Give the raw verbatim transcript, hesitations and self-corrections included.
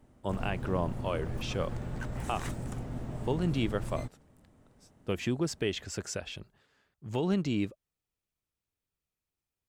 an agrán áirithe seo. Ach, bhfuil díomh ar fad. Dóibh siú go spéis go succession. Bhfuil díomh